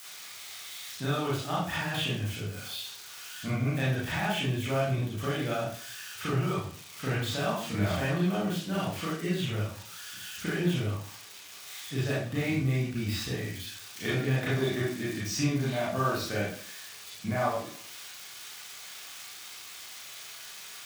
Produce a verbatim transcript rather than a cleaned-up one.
In other words, I'm passionate for this. Mm-hmm. And the passion is driving him to pray to God. For who? For himself? For no. his family members? No, for Israel. For Israel. Is that they may be saved. It, okay. it, it, it, it seems in that verse that now